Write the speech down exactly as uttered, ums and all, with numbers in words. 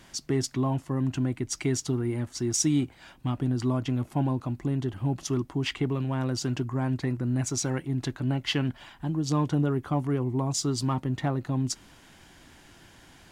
Spaced law firm to make its case to the F C C. MAPIN is lodging a formal complaint it hopes will push Cable and Wireless into granting the necessary interconnection and result in the recovery of losses. MAPIN Telecoms